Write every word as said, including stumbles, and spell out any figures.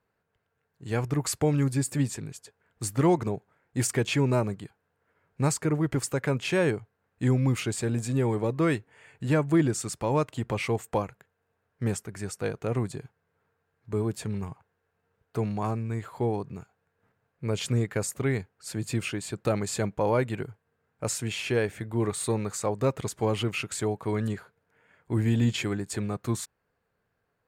Я вдруг вспомнил действительность, вздрогнул и вскочил на ноги. Наскоро выпив стакан чаю и умывшись оледенелой водой, я вылез из палатки и пошел в парк, место, где стоят орудия. Было темно, туманно и холодно. Ночные костры, светившиеся там и сям по лагерю, освещая фигуры сонных солдат, расположившихся около них, увеличивали темноту.